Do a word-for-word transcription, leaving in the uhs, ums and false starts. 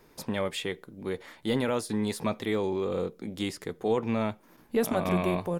Меня вообще как бы... Я ни разу не смотрел гейское порно. Я смотрю а, гей-порно.